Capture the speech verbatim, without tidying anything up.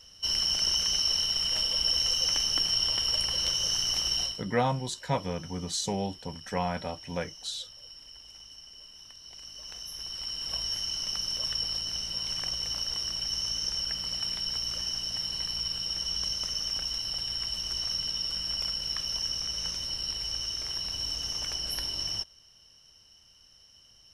The ground was covered with the salt of dried-up lakes.